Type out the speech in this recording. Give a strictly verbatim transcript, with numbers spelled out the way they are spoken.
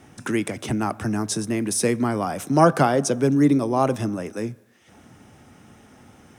Greek, I cannot pronounce his name to save my life. Markides, I've been reading a lot of him lately.